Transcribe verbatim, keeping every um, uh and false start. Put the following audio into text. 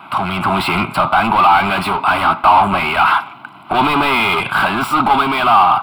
同名同姓，找单过来，我就哎呀倒霉呀、啊！郭妹妹，恨死郭妹妹了！